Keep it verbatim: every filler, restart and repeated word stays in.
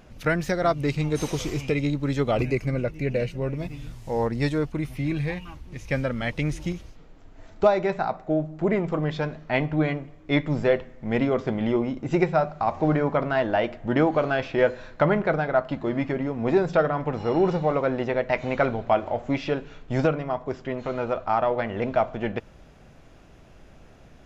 Front से अगर आप देखेंगे तो कुछ इस तरीके की पूरी जो गाड़ी देखने में लगती है डैशबोर्ड में, और ये जो है पूरी फील है इसके अंदर मैटिंग्स की। तो आई गेस आपको पूरी information and to and A to Z मेरी ओर से मिली होगी। इसी के साथ आपको वीडियो करना है लाइक, वीडियो करना है शेयर, कमेंट करना है अगर आपकी कोई भी क्वेरी हो। मुझे इंस्टाग्राम पर जरूर से फॉलो कर लीजिएगा, technical Bhopal official user name आपको स्क्रीन पर नजर आ रहा होगा एंड लिंक आपको जो